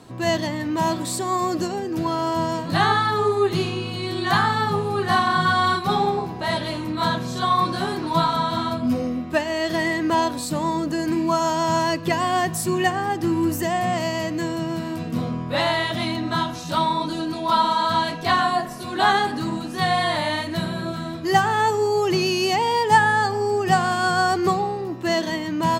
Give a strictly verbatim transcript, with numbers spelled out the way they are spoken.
Père est marchand de noix. Laouli, laoula, mon père est marchand de noix. Mon père est marchand de noix, quatre sous la douzaine. Mon père est marchand de noix, quatre sous la douzaine. Laouli et laoula, mon père est marchand.